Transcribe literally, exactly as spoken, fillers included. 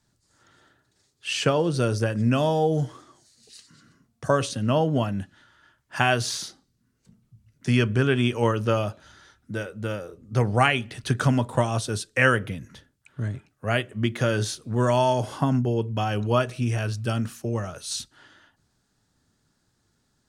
shows us that no person, no one has the ability or the the the the right to come across as arrogant. Right. Right? Because we're all humbled by what he has done for us.